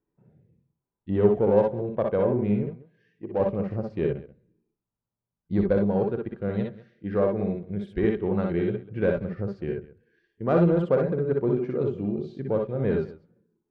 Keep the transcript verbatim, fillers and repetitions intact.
E eu coloco um papel alumínio e boto na churrasqueira. E eu pego uma outra picanha e jogo no espeto ou na grelha direto na churrasqueira. E mais ou menos quarenta minutos depois eu tiro as duas e boto na mesa.